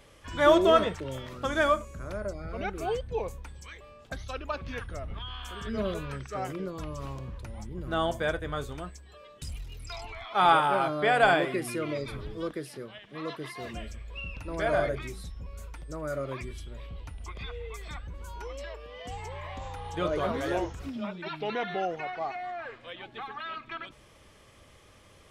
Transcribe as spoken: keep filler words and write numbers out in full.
Ganhou o Tommy. Tommy ganhou. Caralho. Tommy é bom, pô. É só de bater, cara. Não, Tommy não, Tommy não. Não, pera, tem mais uma. Ah, ah pera aí. Enlouqueceu mesmo, enlouqueceu, enlouqueceu mesmo. Não pera era hora aí. disso. Não era hora disso, velho. Deu Ai, Tommy, galera. O Tommy é bom, rapaz.